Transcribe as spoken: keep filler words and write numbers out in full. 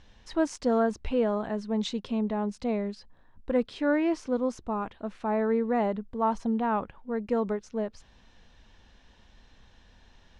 She was still as pale as when she came downstairs, but a curious little spot of fiery red blossomed out where Gilbert's lips